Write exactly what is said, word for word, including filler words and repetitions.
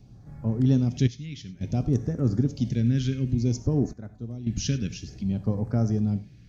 O ile na wcześniejszym etapie te rozgrywki trenerzy obu zespołów traktowali przede wszystkim jako okazję na